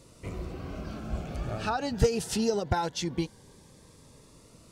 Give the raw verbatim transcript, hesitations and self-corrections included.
How did they feel about you being